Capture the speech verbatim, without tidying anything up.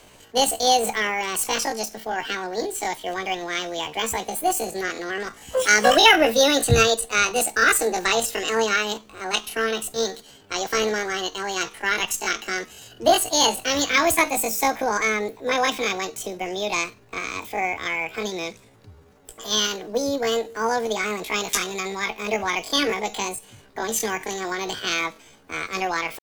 This is our uh, special just before Halloween, so if you're wondering why we are dressed like this, this is not normal. Uh, but we are reviewing tonight uh, this awesome device from L E I Electronics, Incorporated. Uh, you'll find them online at L E I products dot com. This is, I mean, I always thought this is so cool. Um, my wife and I went to Bermuda uh, for our honeymoon, and we went all over the island trying to find an underwater camera because going snorkeling, I wanted to have uh, underwater